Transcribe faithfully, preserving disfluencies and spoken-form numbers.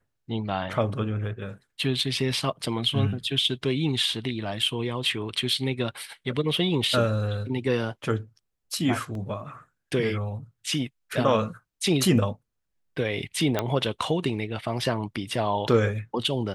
明白。差不多就这些。就是这些稍怎么说呢？嗯，就是对硬实力来说要求，就是那个也不能说硬实力，呃，那个就是技啊，术吧，这对种技呃知道技技能。对技能或者 coding 那个方向比较对。着重的